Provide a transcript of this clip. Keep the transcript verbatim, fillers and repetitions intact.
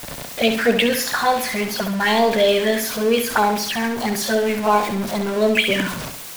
They produced concerts of Miles Davis, Louis Armstrong, and Sylvie Vartan in Olympia.